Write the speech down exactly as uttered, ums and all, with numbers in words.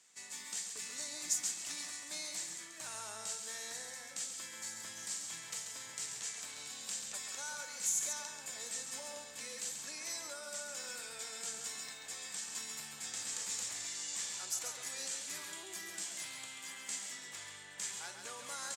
Stuck with you. I know my